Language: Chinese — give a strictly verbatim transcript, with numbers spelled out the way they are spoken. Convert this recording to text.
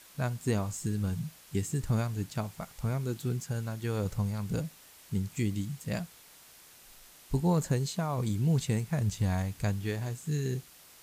让治疗师们也是同样的叫法，同样的尊称，那就有同样的凝聚力这样。不过成效以目前看起来感觉还是